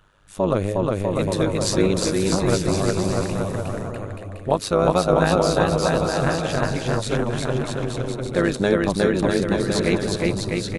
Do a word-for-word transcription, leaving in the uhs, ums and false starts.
Follow him, follow him into his seed, seed, whatsoever man sends, there is no, there is no, there is no escape, escape, escape.